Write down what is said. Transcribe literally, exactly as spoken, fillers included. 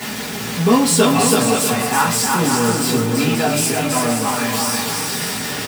Most of us ask the Lord to lead us in our lives.